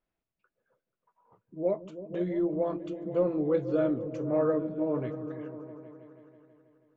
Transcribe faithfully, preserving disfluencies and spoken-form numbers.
What do you want done with them tomorrow morning?